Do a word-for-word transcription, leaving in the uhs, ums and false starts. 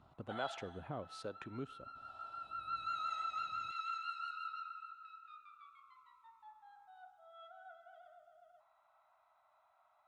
But the master of the house said to Musa,